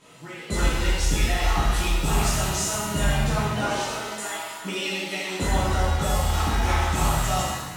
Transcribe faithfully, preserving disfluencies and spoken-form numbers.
Me and the gang going loco. I got caught up.